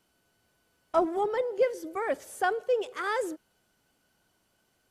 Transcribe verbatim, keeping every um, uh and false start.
A woman gives birth, something as